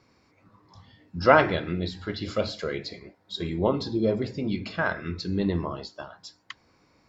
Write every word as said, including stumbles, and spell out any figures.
Dragon is pretty frustrating, so you want to do everything you can to minimize that.